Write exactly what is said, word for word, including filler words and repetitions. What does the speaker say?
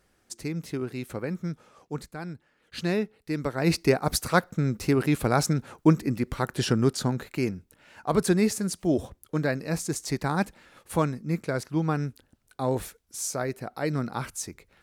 Systemtheorie verwenden und dann schnell den Bereich der abstrakten Theorie verlassen und in die praktische Nutzung gehen. Aber zunächst ins Buch und ein erstes Zitat von Niklas Luhmann auf Seite einundachtzig.